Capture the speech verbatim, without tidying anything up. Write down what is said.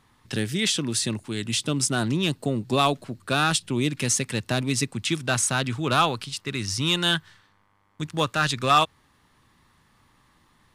Entrevista, Luciano Coelho. Estamos na linha com o Glauco Castro, ele que é secretário executivo da S A D Rural aqui de Teresina. Muito boa tarde, Glauco.